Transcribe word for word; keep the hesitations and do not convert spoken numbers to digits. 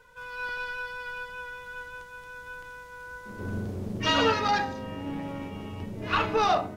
عفو